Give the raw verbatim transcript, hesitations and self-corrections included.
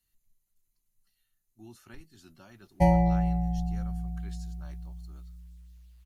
Goedfreed is de dei dat oan it lijen en stjerren fan Kristus neitocht wurdt.